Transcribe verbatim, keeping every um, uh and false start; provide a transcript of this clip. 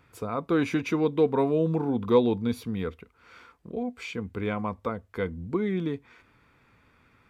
А то еще чего доброго умрут голодной смертью. В общем, прямо так, как были.